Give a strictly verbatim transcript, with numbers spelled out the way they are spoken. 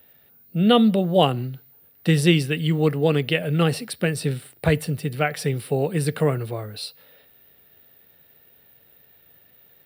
Number one disease that you would want to get a nice expensive patented vaccine for is the coronavirus.